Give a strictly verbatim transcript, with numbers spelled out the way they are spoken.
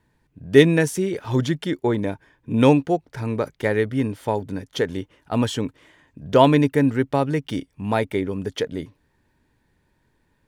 ꯗꯤꯟ ꯑꯁꯤ ꯍꯧꯖꯤꯛꯀꯤ ꯑꯣꯏꯅ ꯅꯣꯡꯄꯣꯛ ꯊꯪꯕ ꯀꯦꯔꯤꯕꯤꯌꯟ ꯐꯥꯎꯗꯨꯅ ꯆꯠꯂꯤ ꯑꯃꯁꯨꯡ ꯗꯣꯃꯤꯅꯤꯀꯟ ꯔꯤꯄꯕ꯭ꯂꯤꯛꯀꯤ ꯃꯥꯏꯀꯩꯔꯣꯝꯗ ꯆꯠꯂꯤ꯫